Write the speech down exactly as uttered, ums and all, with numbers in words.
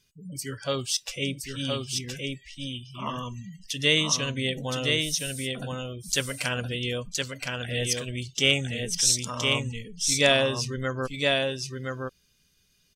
with your host K P. Your host here. K P. Here. Um, today is um, going to be one. Today is going to be one of different kind of video. Different kind of video. It's going to be game news. It's going to be um, game news. You guys um, remember? You guys remember?